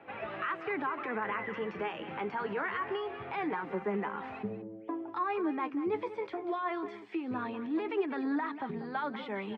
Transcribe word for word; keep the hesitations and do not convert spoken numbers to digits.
Ask your doctor about Accutane today and tell your acne enough is enough. I'm a magnificent wild feline living in the lap of luxury.